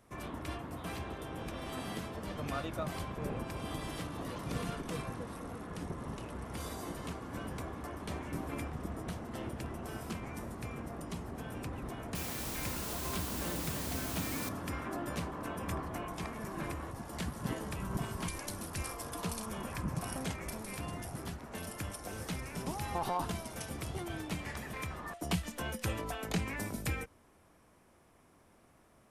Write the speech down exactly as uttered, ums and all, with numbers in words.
kemari Kang. Oh.